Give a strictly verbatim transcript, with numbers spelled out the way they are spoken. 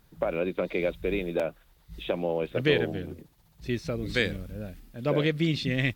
pare l'ha detto anche Gasperini, da, diciamo, è stato... È vero, è vero. Sì, è stato un signore, dai. E dopo eh. che vinci, eh,